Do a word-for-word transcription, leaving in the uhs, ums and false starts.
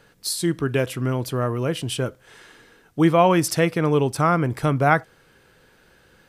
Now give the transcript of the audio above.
super detrimental to our relationship. We've always taken a little time and come back.